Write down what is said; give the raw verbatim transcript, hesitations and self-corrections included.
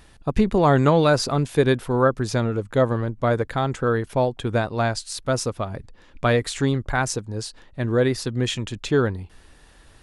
A people are no less unfitted for representative government by the contrary fault to that last specified, by extreme passiveness and ready submission to tyranny.